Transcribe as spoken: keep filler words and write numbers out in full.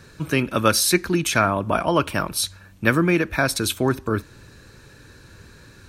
Something of a sickly child by all accounts, never made it past his fourth birthday.